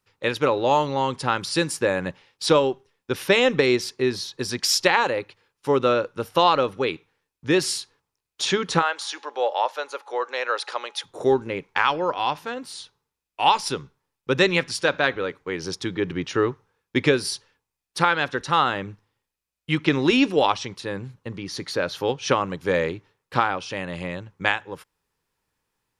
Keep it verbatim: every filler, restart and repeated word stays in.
And it's been a long, long time since then. So the fan base is is ecstatic for the the thought of, wait, this two-time Super Bowl offensive coordinator is coming to coordinate our offense? Awesome. But then you have to step back and be like, wait, is this too good to be true? Because time after time, you can leave Washington and be successful. Sean McVay, Kyle Shanahan, Matt LaFleur.